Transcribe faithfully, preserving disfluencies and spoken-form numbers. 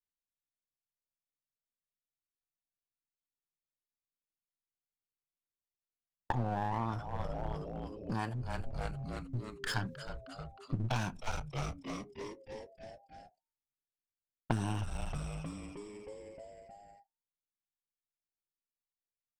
อ๋องั้นงั้นงั้นงั้นงั้นครับครับครับอ่าอ่าอ่าอ่า